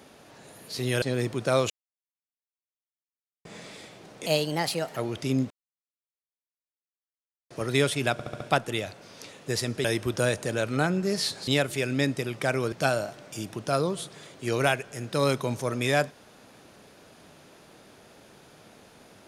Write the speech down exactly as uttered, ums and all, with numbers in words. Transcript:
Señoras y señores diputados. E Ignacio Agustín, por Dios y la patria, desempeña la diputada Estela Hernández, desempeñar fielmente el cargo de diputada y diputados y obrar en todo de conformidad